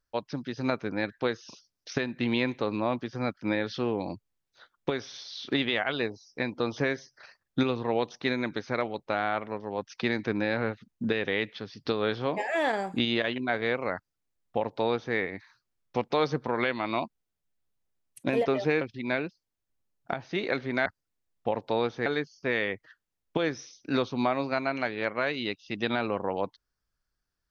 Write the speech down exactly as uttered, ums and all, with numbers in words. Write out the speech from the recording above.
robots empiezan a tener pues sentimientos, ¿no? Empiezan a tener su, pues, ideales. Entonces, los robots quieren empezar a votar, los robots quieren tener derechos y todo eso, Ya. y hay una guerra por todo ese, por todo ese problema, ¿no? Claro. Entonces, al final, así, al final, por todo ese, este, pues los humanos ganan la guerra y exilian a los robots.